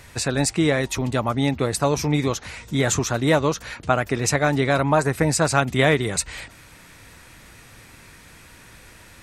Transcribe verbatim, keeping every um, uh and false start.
Zelensky ha hecho un llamamiento a Estados Unidos y a sus aliados para que les hagan llegar más defensas antiaéreas.